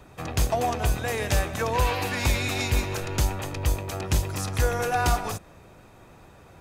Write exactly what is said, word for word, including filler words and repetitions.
I wanna lay it at your feet. 'Cause girl, I was